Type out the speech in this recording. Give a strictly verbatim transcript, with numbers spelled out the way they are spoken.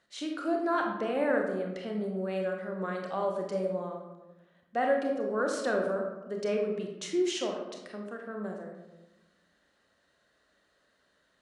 She could not bear the impending weight on her mind all the day long. Better get the worst over. The day would be too short to comfort her mother.